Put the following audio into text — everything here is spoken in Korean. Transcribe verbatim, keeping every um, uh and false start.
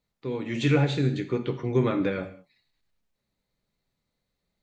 또 유지를 하시는지 그것도 궁금한데요.